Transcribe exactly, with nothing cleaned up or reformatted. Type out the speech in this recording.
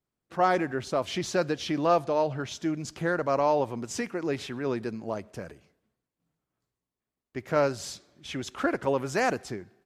prided herself. She said that she loved all her students, cared about all of them, but secretly she really didn't like Teddy because she was critical of his attitude.